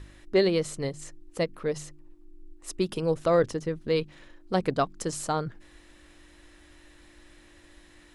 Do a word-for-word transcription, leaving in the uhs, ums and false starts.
"Biliousness," said Chris, speaking authoritatively, like a doctor's son.